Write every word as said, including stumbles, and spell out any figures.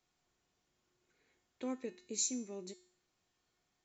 топит и символ день